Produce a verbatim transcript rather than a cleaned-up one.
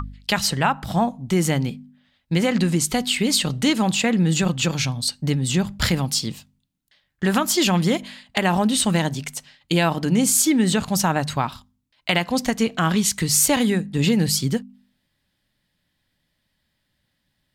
car cela prend des années. Mais elle devait statuer sur d'éventuelles mesures d'urgence, des mesures préventives. Le vingt-six janvier, elle a rendu son verdict et a ordonné six mesures conservatoires. Elle a constaté un risque sérieux de génocide,